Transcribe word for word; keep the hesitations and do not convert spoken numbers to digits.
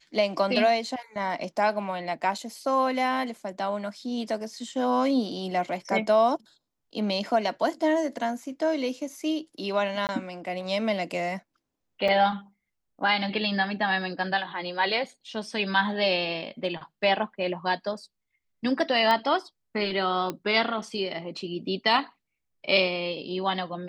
La encontró Sí. ella, en la, estaba como en la calle sola, le faltaba un ojito, qué sé yo, y, y la Sí. rescató. Y me dijo, ¿la puedes tener de tránsito? Y le dije sí. Y bueno, nada, me encariñé y me la quedé. Quedó. Bueno, qué lindo, a mí también me encantan los animales. Yo soy más de, de los perros que de los gatos. Nunca tuve gatos, pero perros sí desde chiquitita. Eh, y bueno, con